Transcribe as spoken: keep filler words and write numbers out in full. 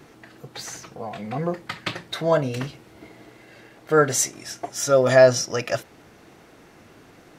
oops, wrong number, twenty vertices. So it has like a